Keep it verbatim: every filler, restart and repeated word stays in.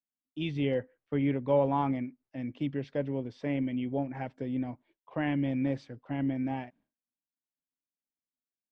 easier for you to go along and, and keep your schedule the same, and you won't have to, you know, cram in this or cram in that.